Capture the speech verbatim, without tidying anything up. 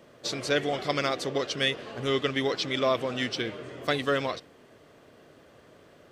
And to everyone coming out to watch me and who are going to be watching me live on YouTube. Thank you very much.